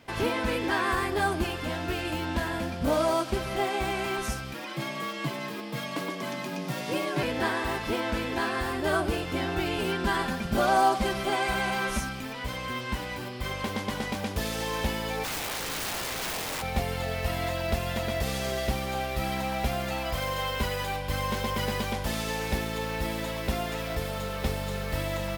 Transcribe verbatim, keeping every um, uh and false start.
Can't read mine, no, he can't read my poker face. Can't read mine, can't read mine, no, he can't read my poker face.